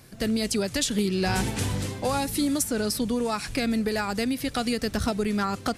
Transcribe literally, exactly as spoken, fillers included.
التنمية والتشغيل. وفي مصر صدور أحكام بالإعدام في قضية التخابر مع قتل